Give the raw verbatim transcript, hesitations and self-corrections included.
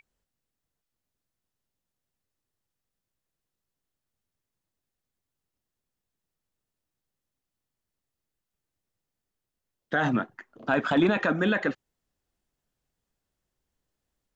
فاهمك. طيب خليني اكمل لك